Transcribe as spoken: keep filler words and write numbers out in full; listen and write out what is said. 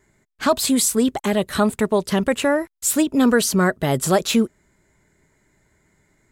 Helps you sleep at a comfortable temperature? Sleep Number smart beds let you